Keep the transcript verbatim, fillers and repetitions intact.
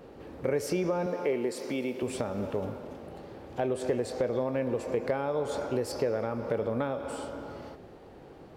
Reciban el Espíritu Santo. A los que les perdonen los pecados, les quedarán perdonados.